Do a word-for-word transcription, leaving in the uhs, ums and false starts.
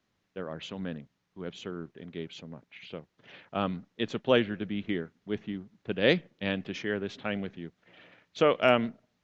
There are so many who have served and gave so much. So um, it's a pleasure to be here with you today and to share this time with you. So um,